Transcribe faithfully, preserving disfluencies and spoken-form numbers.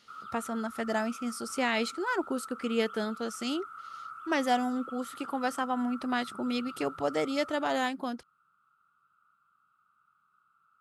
passando na Federal em Ciências Sociais, que não era um curso que eu queria tanto assim, mas era um curso que conversava muito mais comigo e que eu poderia trabalhar enquanto